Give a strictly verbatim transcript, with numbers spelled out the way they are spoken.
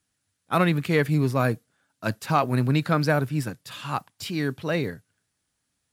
I don't even care if he was like a top, when, when he comes out, if he's a top tier player.